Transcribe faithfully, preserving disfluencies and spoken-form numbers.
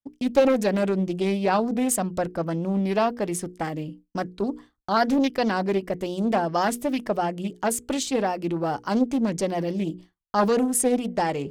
ಇತರ ಜನರೊಂದಿಗೆ ಯಾವುದೇ ಸಂಪರ್ಕವನ್ನು ನಿರಾಕರಿಸುತ್ತಾರೆ ಮತ್ತು ಆಧುನಿಕ ನಾಗರಿಕತೆಯಿಂದ ವಾಸ್ತವಿಕವಾಗಿ ಅಸ್ಪೃಶ್ಯರಾಗಿರುವ ಅಂತಿಮ ಜನರಲ್ಲಿ ಅವರೂ ಸೇರಿದ್ದಾರೆ.